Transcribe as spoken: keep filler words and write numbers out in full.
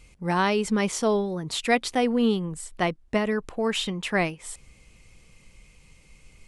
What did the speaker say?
Rise, my soul, and stretch thy wings, thy better portion trace.